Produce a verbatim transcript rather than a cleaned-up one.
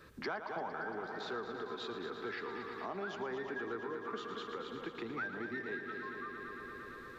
Jack Horner was the servant of a city official on his way to deliver a Christmas present to King Henry the Eighth.